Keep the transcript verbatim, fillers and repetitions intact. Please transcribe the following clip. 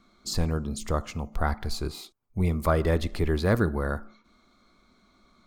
centered instructional practices. We invite educators everywhere